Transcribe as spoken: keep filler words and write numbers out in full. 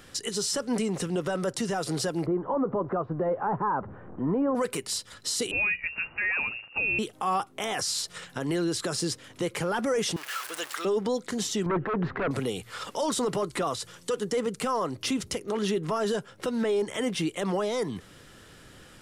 It's the seventeenth of November two thousand seventeen. On the podcast today, I have Neil Ricketts, C E R S, and Neil discusses their collaboration with a global consumer goods company. Also on the podcast, Doctor David Kahn, Chief Technology Advisor for Mayen Energy, M Y N.